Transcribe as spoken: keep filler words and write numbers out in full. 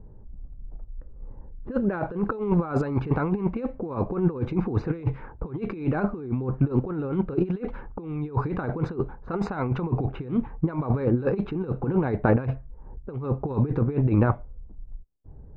Trước đà tấn công và giành chiến thắng liên tiếp của quân đội chính phủ Syria, Thổ Nhĩ Kỳ đã gửi một lượng quân lớn tới Idlib cùng nhiều khí tài quân sự sẵn sàng cho một cuộc chiến nhằm bảo vệ lợi ích chiến lược của nước này tại đây. Tổng hợp của biên tập viên Đình Nam.